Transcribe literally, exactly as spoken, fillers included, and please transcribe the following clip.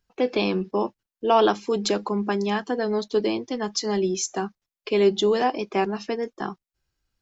Nottetempo, Lola fugge accompagnata da uno studente nazionalista, che le giura eterna fedeltà.